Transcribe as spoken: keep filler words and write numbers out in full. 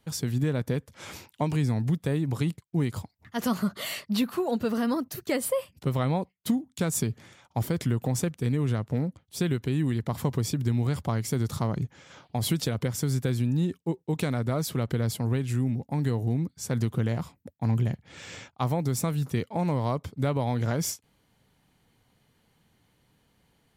se vider la tête en brisant bouteilles, briques ou écrans. Attends, du coup, on peut vraiment tout casser ? On peut vraiment tout casser. En fait, le concept est né au Japon, tu sais, le pays où il est parfois possible de mourir par excès de travail. Ensuite, il a percé aux États-Unis, au, au Canada, sous l'appellation Rage Room ou Anger Room, salle de colère, en anglais, avant de s'inviter en Europe, d'abord en Grèce,